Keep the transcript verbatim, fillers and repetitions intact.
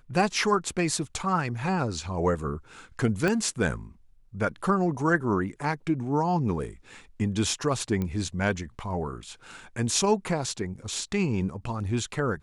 That short space of time has, however, convinced them that Colonel Gregory acted wrongly in distrusting his magic powers, and so casting a stain upon his character.